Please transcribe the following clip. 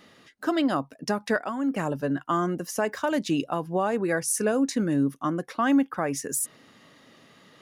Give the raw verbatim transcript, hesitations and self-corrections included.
Coming up, Doctor Owen Gallivan on the psychology of why we are slow to move on the climate crisis.